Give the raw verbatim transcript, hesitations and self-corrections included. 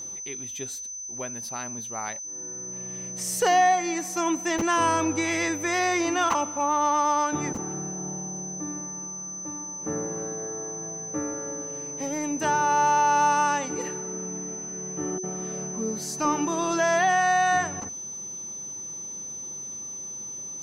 It was just when the time was right. Say something, I'm giving up on you. And I will stumble and